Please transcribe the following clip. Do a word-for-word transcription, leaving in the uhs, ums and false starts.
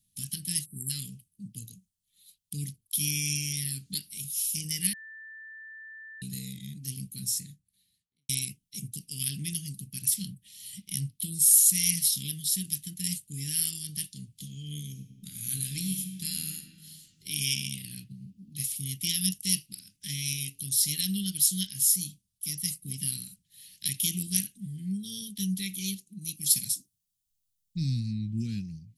bastante descuidado un poco. Porque en general de delincuencia, eh, en, o al menos en comparación. Entonces solemos ser bastante descuidados, andar con todo a la vista. Eh, definitivamente, eh, considerando una persona así, que es descuidada, ¿a qué lugar no tendría que ir ni por si acaso? Mm, bueno,